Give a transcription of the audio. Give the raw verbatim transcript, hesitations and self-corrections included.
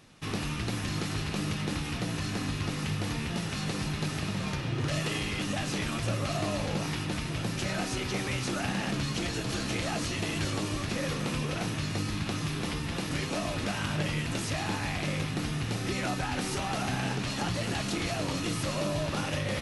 広がる空果てなき青に染まれ